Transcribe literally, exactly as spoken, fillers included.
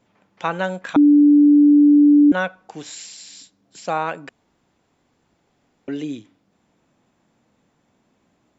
Panangkakusagali